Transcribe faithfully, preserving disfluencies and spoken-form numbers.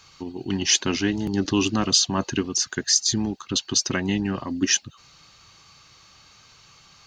уничтожения не должна рассматриваться как стимул к распространению обычных